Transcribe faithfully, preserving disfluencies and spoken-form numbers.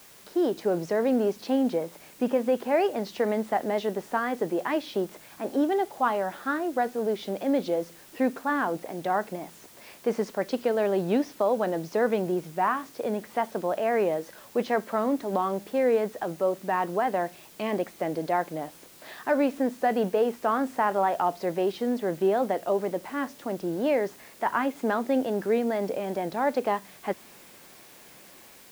key to observing these changes because they carry instruments that measure the size of the ice sheets and even acquire high-resolution images through clouds and darkness. This is particularly useful when observing these vast, inaccessible areas, which are prone to long periods of both bad weather and extended darkness. A recent study based on satellite observations revealed that over the past twenty years, the ice melting in Greenland and Antarctica has